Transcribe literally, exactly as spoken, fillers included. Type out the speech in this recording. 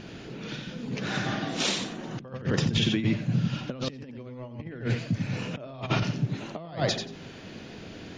Perfect. This should be, I don't see anything going wrong here. Uh, all right.